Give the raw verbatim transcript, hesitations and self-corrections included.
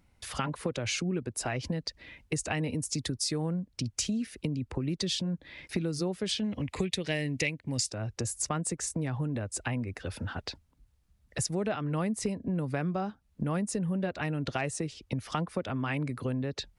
Frankfurter Schule bezeichnet, ist eine Institution, die tief in die politischen, philosophischen und kulturellen Denkmuster des zwanzigsten Jahrhunderts eingegriffen hat. Es wurde am neunzehnten November neunzehnhunderteinunddreißig in Frankfurt am Main gegründet